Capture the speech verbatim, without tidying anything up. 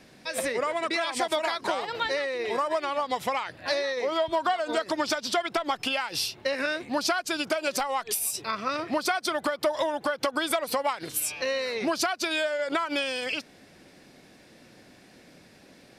urabona ko birashoboka ko urabona ari amafaranga uyu mugore nje kumushaki cyo bita makiyaje mushaki igitenge cya wax mushaki urukweto urukweto gwiza rusobanutse mushaki nani